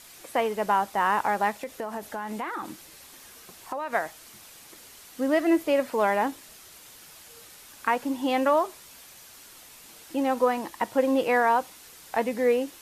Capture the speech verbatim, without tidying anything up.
excited about that. Our electric bill has gone down. However, we live in the state of Florida. I can handle, you know, going, putting the air up a degree